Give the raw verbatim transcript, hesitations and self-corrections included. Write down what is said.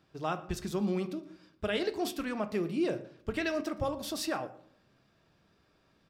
lá pesquisou muito, para ele construir uma teoria, porque ele é um antropólogo social.